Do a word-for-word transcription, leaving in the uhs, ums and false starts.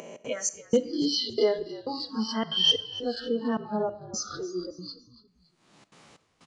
Er ist Mitglied der Regierungspartei und stellvertretender Parlamentspräsident.